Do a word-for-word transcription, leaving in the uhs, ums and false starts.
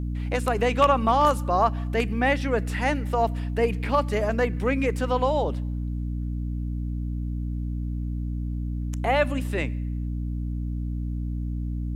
It's like they got a Mars bar, they'd measure a tenth off, they'd cut it, and they'd bring it to the Lord. Everything.